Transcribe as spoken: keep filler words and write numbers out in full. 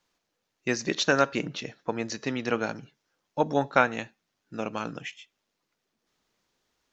Jest wieczne napięcie pomiędzy tymi drogami, obłąkanie, normalność.